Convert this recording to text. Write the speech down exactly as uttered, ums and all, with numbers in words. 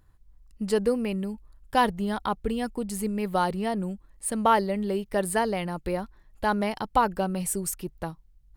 ਜਦੋਂ ਮੈਨੂੰ ਘਰ ਦੀਆਂ ਆਪਣੀਆਂ ਕੁੱਝ ਜ਼ਿੰਮੇਵਾਰੀਆਂ ਨੂੰ ਸੰਭਾਲਣ ਲਈ ਕਰਜ਼ਾ ਲੈਣਾ ਪਿਆ ਤਾਂ ਮੈਂ ਅਭਾਗਾ ਮਹਿਸੂਸ ਕੀਤਾ।